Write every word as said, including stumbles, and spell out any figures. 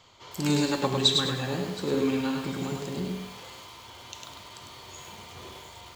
ನ್ಯೂಸನ್ನು publish ಮಾಡಿದ್ದಾರೆ. So ಇದು ನಾನು ಕ್ಲಿಕ್ ಮಾಡ್ತೀನಿ.